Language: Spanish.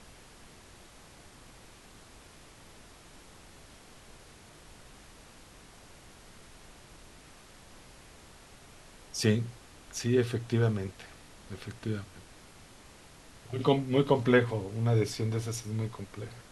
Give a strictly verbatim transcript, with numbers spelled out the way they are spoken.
Sí, sí, efectivamente, efectivamente. Muy, com- muy complejo, una decisión de esas es muy compleja.